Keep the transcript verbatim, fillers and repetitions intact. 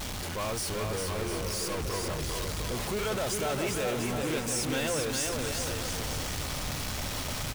Bāzes veido savu programmu. Kur radās tāda ideja un kur smēlēs?